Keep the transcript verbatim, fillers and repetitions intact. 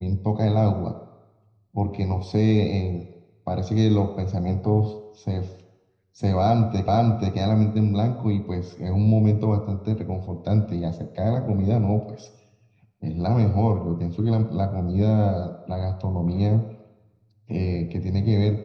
él toca el agua, porque no sé, eh, parece que los pensamientos se, se van, te van, te queda la mente en blanco y pues es un momento bastante reconfortante. Y acerca de la comida, no, pues es la mejor. Yo pienso que la, la comida, la gastronomía, eh, que tiene que ver